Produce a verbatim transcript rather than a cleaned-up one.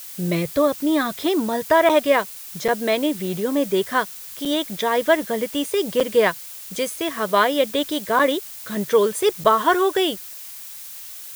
मैं तो अपनी आँखें मलता रह गया जब मैंने वीडियो में देखा कि एक ड्राइवर गलती से गिर गया जिससे हवाई अड्डे की गाड़ी कंट्रोल से बाहर हो गई।